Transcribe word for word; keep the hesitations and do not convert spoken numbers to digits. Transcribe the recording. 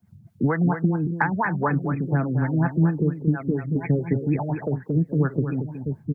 We're not doing, I have one thing to tell you, we're not doing this features because if we all go to work with you,